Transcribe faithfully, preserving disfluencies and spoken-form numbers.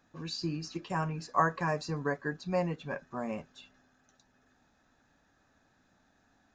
It oversees the county's Archives and Records Management branch.